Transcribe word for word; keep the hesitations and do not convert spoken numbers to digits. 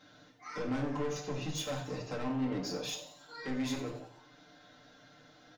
به من گفت تو هیچ وقت احترام نمیگذاشت، به ویژه به